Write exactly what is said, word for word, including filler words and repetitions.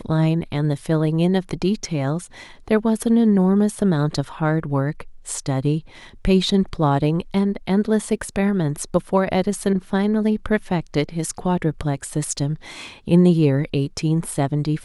outline and the filling in of the details, there was an enormous amount of hard work, study, patient plotting, and endless experiments before Edison finally perfected his quadruplex system in the year eighteen seventy-four.